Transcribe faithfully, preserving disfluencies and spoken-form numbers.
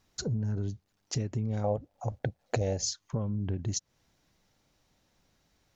another jetting out of the gas from the distance.